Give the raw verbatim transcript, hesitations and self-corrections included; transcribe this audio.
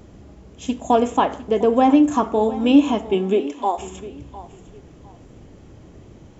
He qualified that the wedding couple may have been ripped off